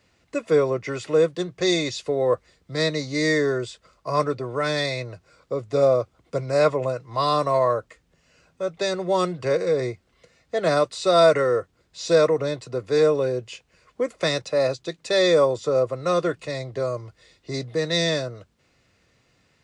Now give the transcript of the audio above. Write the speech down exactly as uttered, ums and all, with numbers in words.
The villagers lived in peace for many years under the reign of the benevolent monarch. But then one day, an outsider settled into the village with fantastic tales of another kingdom he'd been in.